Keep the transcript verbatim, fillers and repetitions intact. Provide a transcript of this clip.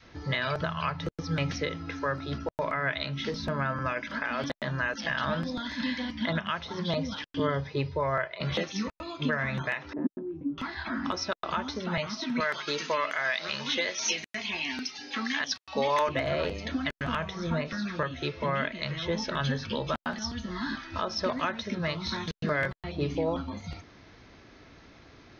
No, the autism makes it where people are anxious around large crowds and loud sounds, and autism makes it where people are anxious wearing backpacks. Also, autism makes it where people are anxious at school all day, and autism makes it where people are anxious on the school bus. Also, autism makes it where people